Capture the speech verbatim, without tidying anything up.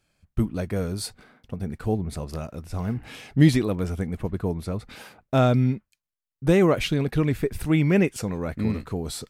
bootleggers. I don't think they called themselves that at the time. Music lovers, I think they probably called themselves. Um, they were actually only could only fit three minutes on a record, mm. of course.